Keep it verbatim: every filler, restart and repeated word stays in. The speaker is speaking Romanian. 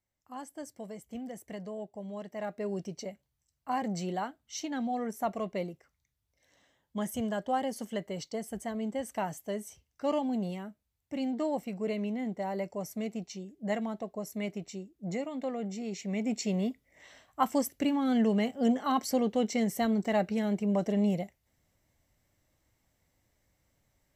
Astăzi povestim despre două comori terapeutice, argila și namolul sapropelic. Mă simt datoare sufletește să-ți amintesc astăzi că România, prin două figuri eminente ale cosmeticii, dermatocosmeticii, gerontologiei și medicinii, a fost prima în lume în absolut tot ce înseamnă terapia anti-îmbătrânire.